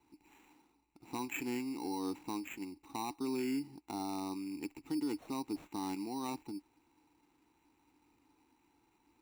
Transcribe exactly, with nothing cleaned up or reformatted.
functioning or functioning properly. Um, if the printer itself is fine, more often